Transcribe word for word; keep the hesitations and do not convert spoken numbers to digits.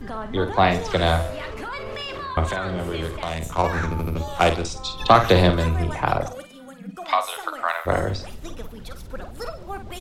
your client's gonna, a family member of your client called me. I just talked to him and he had positive for coronavirus.